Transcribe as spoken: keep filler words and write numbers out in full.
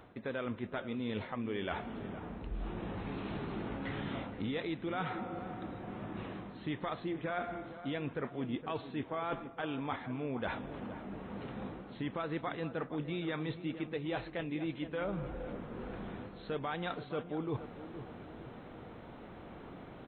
kita dalam kitab ini, alhamdulillah, iaitulah sifat-sifat yang terpuji, as-sifat al-mahmudah, sifat-sifat yang terpuji yang mesti kita hiaskan diri kita sebanyak sepuluh